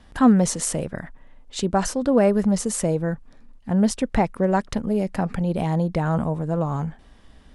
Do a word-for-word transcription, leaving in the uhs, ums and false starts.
Come, Missus Savor." She bustled away with Missus Savor, and Mister Peck reluctantly accompanied Annie down over the lawn.